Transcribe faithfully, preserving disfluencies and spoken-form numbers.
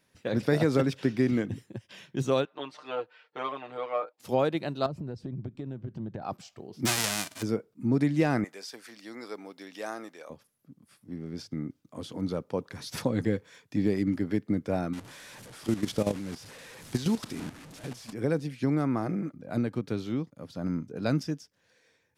Ja, Mit klar. welcher soll ich beginnen? Wir sollten unsere Hörerinnen und Hörer freudig entlassen, deswegen beginne bitte mit der Abstoß. Naja, also Modigliani, der sehr viel jüngere Modigliani, der auch, wie wir wissen, aus unserer Podcast-Folge, die wir ihm gewidmet haben, früh gestorben ist, besucht ihn als relativ junger Mann an der Côte d'Azur auf seinem Landsitz.